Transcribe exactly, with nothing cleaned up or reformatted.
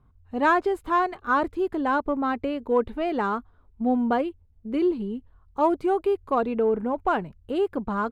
રાજસ્થાન આર્થિક લાભ માટે ગોઠવેલા મુંબઈ દિલ્હી ઔદ્યોગિક કોરિડોરનો પણ એક ભાગ